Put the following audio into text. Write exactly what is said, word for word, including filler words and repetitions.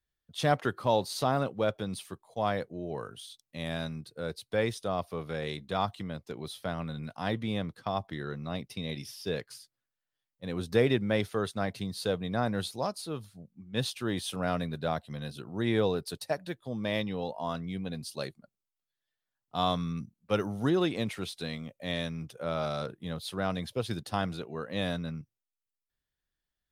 chapter called Silent Weapons for Quiet Wars, and uh, it's based off of a document that was found in an I B M copier in nineteen eighty-six, and it was dated May first, nineteen seventy-nine. There's lots of mystery surrounding the document. Is it real? It's a technical manual on human enslavement, um, but it really interesting, and uh, you know, surrounding especially the times that we're in. And